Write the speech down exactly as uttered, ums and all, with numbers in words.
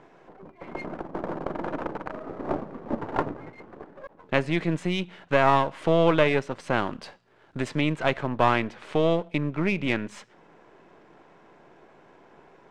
As you can see, there are four layers of sound. This means I combined four ingredients